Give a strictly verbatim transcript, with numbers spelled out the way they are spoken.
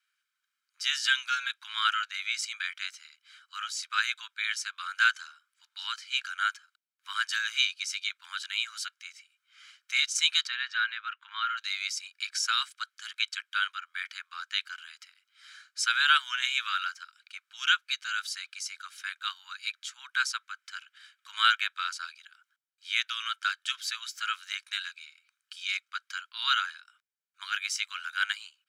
जिस जंगल में कुमार और देवी सिंह बैठे थे और उस सिपाही को पेड़ से बांधा था वो बहुत ही घना था। वहां जल्द ही किसी की पहुंच नहीं हो सकती थी। तेज सिंह के चले जाने पर कुमार और देवी सिंह एक साफ पत्थर की चट्टान पर बैठे बातें कर रहे थे। सवेरा होने ही वाला था कि पूरब की तरफ से किसी का फेंका हुआ एक छोटा सा पत्थर कुमार के पास आ गिरा। ये दोनों ताज्जुब से उस तरफ देखने लगे कि एक पत्थर और आया, मगर किसी को लगा नहीं।